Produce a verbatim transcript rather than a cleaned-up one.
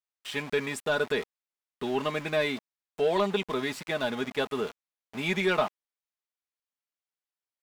Russian tennis താരത്തെ ടൂർണമെന്റിനായി പോളണ്ടിൽ പ്രവേശിക്കാൻ അനുവദിക്കാത്തത് നീതികേടാണ്.